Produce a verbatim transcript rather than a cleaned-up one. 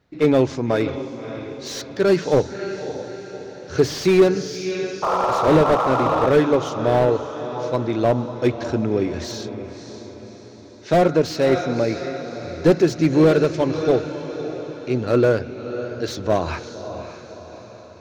engel vir my, skryf op, geseën is hulle wat na die bruilofsmaal van die lam uitgenooi is. Verder sê hy vir my, dit is die woorde van God, en hulle is waar.